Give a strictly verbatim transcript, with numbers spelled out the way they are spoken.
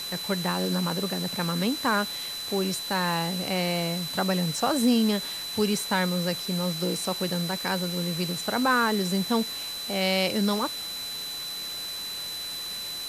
acordada na madrugada para amamentar, por estar é, trabalhando sozinha, por estarmos aqui nós dois só cuidando da casa, do Olivia e dos trabalhos. Então, é, eu não